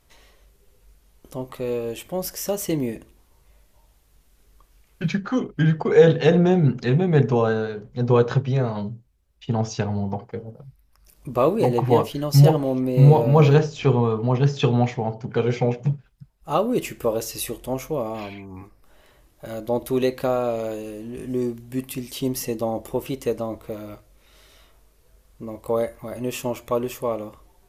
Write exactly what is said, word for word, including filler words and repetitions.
Donc, euh, je pense que ça, c'est mieux. Et du coup, et du coup elle, elle-même, elle-même, elle doit, euh, elle doit être bien financièrement. Donc, euh, Bah oui, elle est donc bien voilà. Moi, financièrement, mais... moi, moi, je euh, reste sur, euh, moi, je reste sur mon choix. En tout cas, je change pas. Ah oui, tu peux rester sur ton choix, hein. Euh, Dans tous les cas, euh, le le but ultime, c'est d'en profiter. Donc, euh, donc ouais, ouais, ne change pas le choix alors.